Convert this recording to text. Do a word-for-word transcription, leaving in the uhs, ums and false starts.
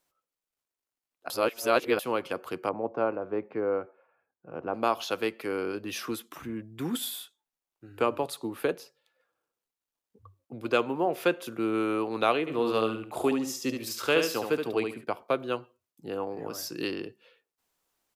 C'est vrai que c'est vrai avec la prépa mentale, avec, heu heu, la marche, avec, heu, des choses plus douces, Mmh peu mh. importe ce que vous faites au bout d'un moment, en fait, le on arrive dans un une chronicité du stress et en fait, on récupère pas bien et on Et ouais. c'est